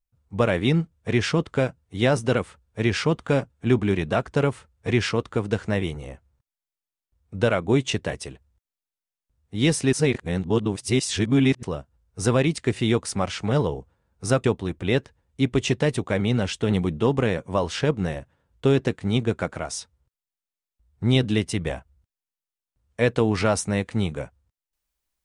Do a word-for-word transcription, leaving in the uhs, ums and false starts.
Боровин, решетка, Яздоров, решетка, люблю редакторов, решетка вдохновения. Дорогой читатель, если заикнен буду здесь же вылетла, заварить кофеек с маршмеллоу, за теплый плед и почитать у камина что-нибудь доброе, волшебное, то эта книга как раз не для тебя. Это ужасная книга.